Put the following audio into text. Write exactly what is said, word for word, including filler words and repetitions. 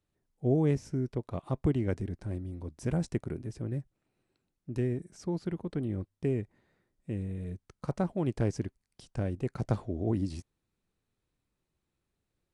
オーエス とかアプリが出るタイミングをずらしてくるんですよね。で、そうすることによって、えー、片方に対する期待で片方を維持